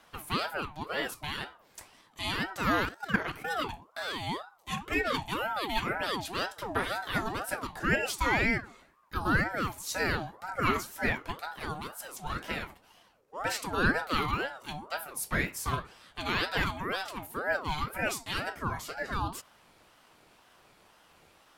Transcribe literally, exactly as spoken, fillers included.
a favorite device, man. And, uh, I created, uh, it'd be like doing an arrangement combining elements of the current style, along with some, but also from picking elements as one can wish to work together in different space, so, and I have an arrangement for the first and the correction holds.